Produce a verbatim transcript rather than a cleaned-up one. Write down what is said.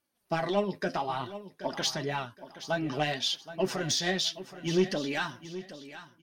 Parla el català, el castellà, l'anglès, el francès i l'italià.